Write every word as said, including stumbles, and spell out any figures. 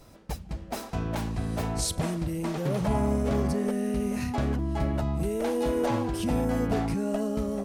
Spending the whole day in cubicle.